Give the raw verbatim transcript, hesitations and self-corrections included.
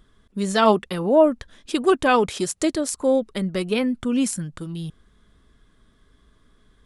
Without a word, he got out his stethoscope and began to listen to me.